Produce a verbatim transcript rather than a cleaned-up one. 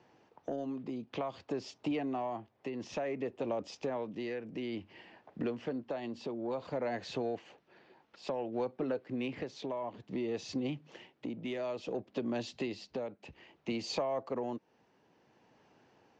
om die klagtes teen haar ten syde te laat stel deur die Bloemfonteinse Hooggeregshof sal hopelik nie geslaagd wees nie. Die D A is optimisties dat die saak rond